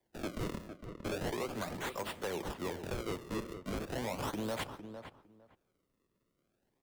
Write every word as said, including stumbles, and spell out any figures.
les mans, els peus i els dedos més com les signes